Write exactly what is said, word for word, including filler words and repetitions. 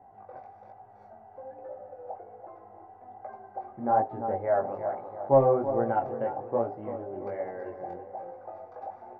Not just a hair, but like clothes. We're not the type of clothes he usually wears. And